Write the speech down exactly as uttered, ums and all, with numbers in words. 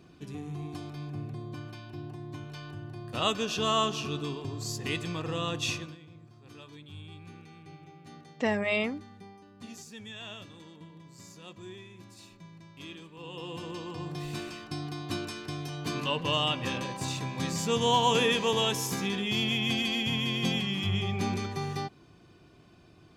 Как жажду средь мрачных равнин. تمام. Измену забыть и любовь, но память мой злой властелин